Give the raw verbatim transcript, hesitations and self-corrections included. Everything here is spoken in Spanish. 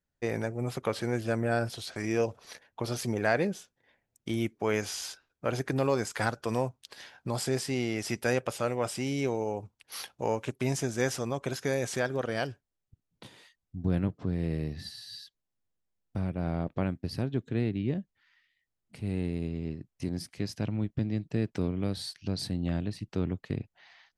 En algunas ocasiones ya me han sucedido cosas similares y pues parece que no lo descarto, ¿no? No sé si, si te haya pasado algo así o, o qué pienses de eso, ¿no? ¿Crees que sea algo real? Bueno, pues para, para empezar, yo creería que tienes que estar muy pendiente de todas las, las señales y todo lo que,